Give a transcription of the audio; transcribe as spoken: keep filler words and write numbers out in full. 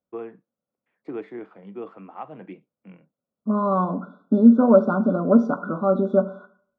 说这个是很一个很麻烦的病，嗯。哦，你一说我想起来，我小时候就是